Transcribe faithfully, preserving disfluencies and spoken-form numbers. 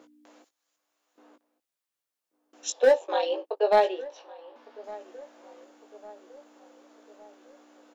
Что с моим поговорить?